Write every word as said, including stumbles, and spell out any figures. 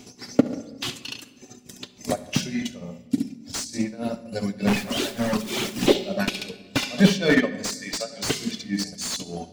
like a tree or a cedar, and then we're going to I'll just show you on this piece. I'm going to switch to using a saw.